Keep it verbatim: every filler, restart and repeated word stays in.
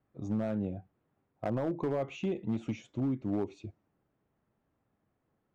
знания, а наука вообще не существует вовсе.